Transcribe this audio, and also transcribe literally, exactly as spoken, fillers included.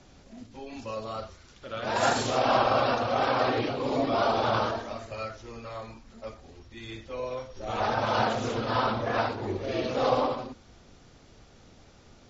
Tumbalat, Rasvadvari Tumbalat, Rahajunam Prakutito, Rahajunam Prakutito,